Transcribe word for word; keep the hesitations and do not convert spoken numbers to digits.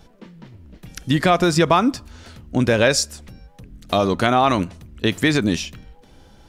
Die Karte ist hier Band und der Rest, also keine Ahnung, ich weiß es nicht.